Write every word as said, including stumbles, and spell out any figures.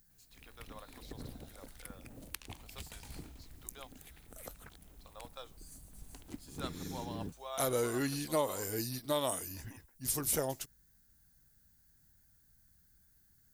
Si tu es capable d'avoir la conscience tranquille après, euh, après ça c'est plutôt bien. C'est un avantage. Si c'est après pour avoir un poids... Ah bah oui, non, euh, il, non, non, il, il faut le faire en tout.